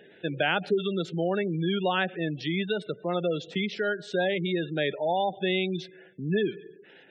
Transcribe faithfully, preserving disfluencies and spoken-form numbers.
In baptism this morning, new life in Jesus, the front of those t-shirts say He has made all things new.